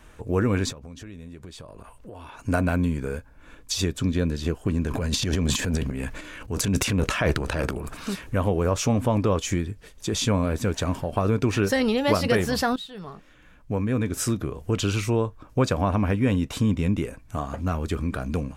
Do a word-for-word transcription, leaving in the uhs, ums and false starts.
我认为是小朋友，其实年纪不小了，哇，男男女的这些中间的这些婚姻的关系，尤其我们圈子里面，我真的听了太多太多了。然后我要双方都要去，就希望要讲好话，都是。所以你那边是个咨商室吗？我没有那个资格，我只是说我讲话他们还愿意听一点点啊，那我就很感动了。